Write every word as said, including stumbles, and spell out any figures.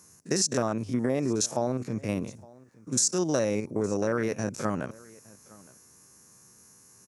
This done, he ran to his fallen companion, who still lay where the lariat had thrown him.